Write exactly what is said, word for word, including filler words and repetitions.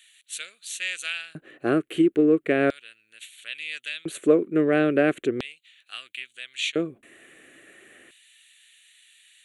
So says I, I'll keep a lookout, and if any of them's floating around after me, I'll give them a show.